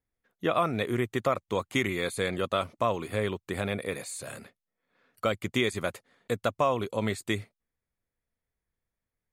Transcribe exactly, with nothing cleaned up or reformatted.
Ja Anne yritti tarttua kirjeeseen, jota Pauli heilutti hänen edessään. Kaikki tiesivät, että Pauli omisti